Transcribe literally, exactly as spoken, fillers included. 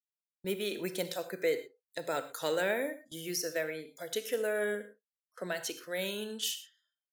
maybe we can talk a bit about color. You use a very particular chromatic range.